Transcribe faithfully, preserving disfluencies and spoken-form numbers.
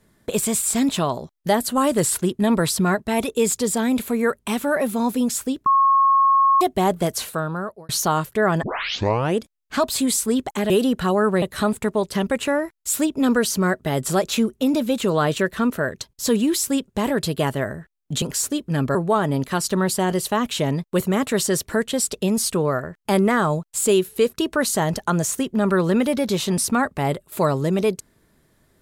is essential. That's why the Sleep Number Smart Bed is designed for your ever-evolving sleep. A bed that's firmer or softer on side helps you sleep at eighty power at a comfortable temperature. Sleep Number Smart Beds let you individualize your comfort so you sleep better together. Jinx Sleep Number one in customer satisfaction with mattresses purchased in-store. And now, save fifty percent on the Sleep Number Limited Edition Smart Bed for a limited